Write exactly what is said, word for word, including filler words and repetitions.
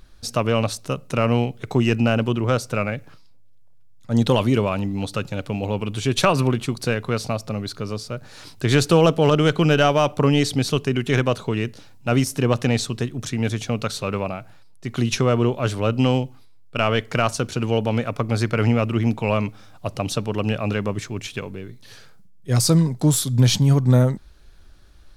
stavěl na stranu jako jedné nebo druhé strany. Ani to lavírování by mu ostatně nepomohlo, protože část voličů chce jako jasná stanoviska zase. Takže z tohohle pohledu jako nedává pro něj smysl teď do těch debat chodit. Navíc ty debaty nejsou teď upřímně řečeno tak sledované. Ty klíčové budou až v lednu, právě krátce před volbami a pak mezi prvním a druhým kolem a tam se podle mě Andrej Babiš určitě objeví. Já jsem kus dnešního dne